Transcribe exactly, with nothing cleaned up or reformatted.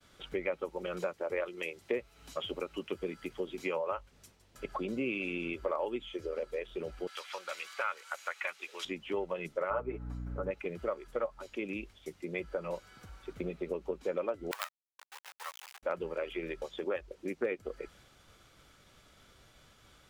spiegato come è andata realmente, ma soprattutto per i tifosi viola, e quindi Vlahovic dovrebbe essere un punto fondamentale. Attaccanti così giovani, bravi, non è che ne trovi, però anche lì se ti mettono, se ti metti col coltello alla gola, la società dovrà agire di conseguenza. Ripeto, è